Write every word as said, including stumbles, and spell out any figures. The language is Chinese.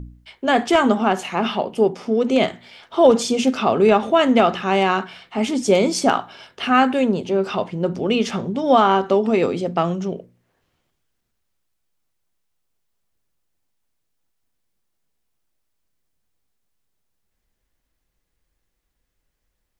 那这样的话才好做铺垫。后期是考虑要换掉它呀，还是减小它对你这个考评的不利程度啊，都会有一些帮助。